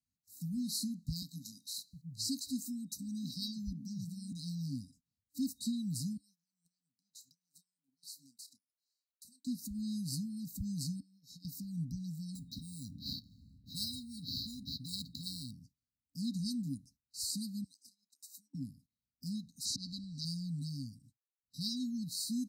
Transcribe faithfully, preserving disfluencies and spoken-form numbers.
Three suit packages. sixty-four twenty Hollywood Boulevard, L A. fifteen oh one Beach Boulevard, Westminster. twenty-three oh three oh Hawthorne Boulevard, Queens. Hollywood Shirts dot com. eight hundred, seven eight four, eight seven nine nine. Hollywood Suit